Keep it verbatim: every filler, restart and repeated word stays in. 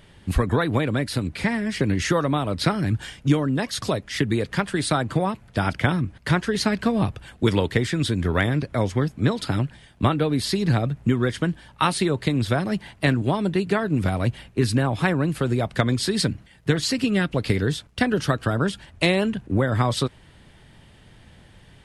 For a great way to make some cash in a short amount of time, your next click should be at countryside co op dot com. Countryside Co-op, with locations in Durand, Ellsworth, Milltown, Mondovi Seed Hub, New Richmond, Osseo Kings Valley, and Wamandee Garden Valley, is now hiring for the upcoming season. They're seeking applicators, tender truck drivers, and warehouses.